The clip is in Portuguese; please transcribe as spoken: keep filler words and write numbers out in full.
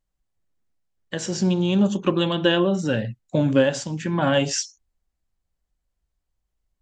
Essas meninas, o problema delas é conversam demais.